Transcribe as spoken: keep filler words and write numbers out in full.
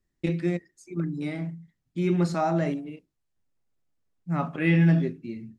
एक ऐसी बनी है कि ये मसाल है ये, हाँ, प्रेरणा देती है।